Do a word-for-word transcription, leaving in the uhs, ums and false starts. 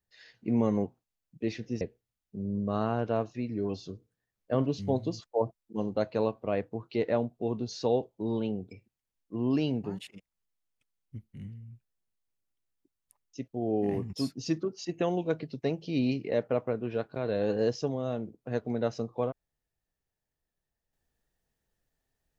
E, mano, deixa eu te dizer, maravilhoso. É um dos Hum, pontos fortes, mano, daquela praia, porque é um pôr do sol lindo. Lindo. imagina. Uhum. É Tipo, tu- isso. se, tu, se tem um lugar que tu tem que ir, é pra Praia do Jacaré. Essa é uma recomendação de coração.